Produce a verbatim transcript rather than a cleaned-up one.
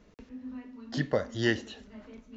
типа есть